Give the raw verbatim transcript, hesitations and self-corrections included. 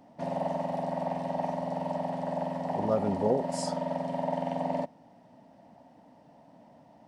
eleven volts.